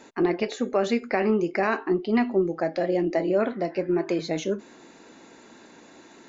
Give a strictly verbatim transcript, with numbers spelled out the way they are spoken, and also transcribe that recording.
En aquest supòsit cal indicar en quina convocatòria anterior d'aquest mateix ajut